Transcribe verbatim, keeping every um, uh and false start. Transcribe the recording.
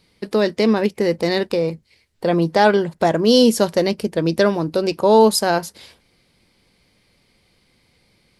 todo el tema, viste, de tener que tramitar los permisos, tenés que tramitar un montón de cosas.